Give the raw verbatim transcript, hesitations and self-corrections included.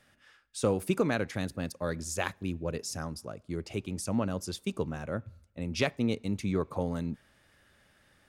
So fecal matter transplants are exactly what it sounds like. You're taking someone else's fecal matter and injecting it into your colon.